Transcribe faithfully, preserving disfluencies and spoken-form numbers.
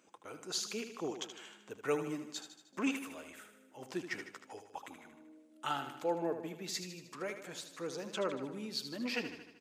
about the scapegoat, the brilliant, brief life of the Duke of Buckingham. And former B B C Breakfast presenter Louise Minchin